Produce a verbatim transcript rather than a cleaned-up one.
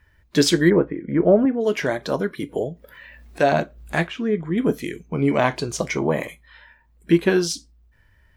disagree with you. You only will attract other people that actually agree with you when you act in such a way. Because